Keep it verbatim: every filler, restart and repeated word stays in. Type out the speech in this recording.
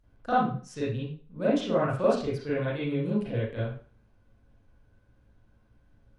Come, Sydney, when shall we run a first experiment in your new character?